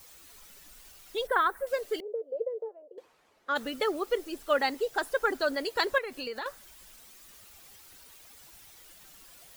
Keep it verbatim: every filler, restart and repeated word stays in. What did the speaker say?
ఇంకా oxygen cylinder లేదంటావేంటి? ఆ బిడ్డ ఊపిరి తీసుకోవడానికి కష్టపడుతోందని కనపడట్లేదా?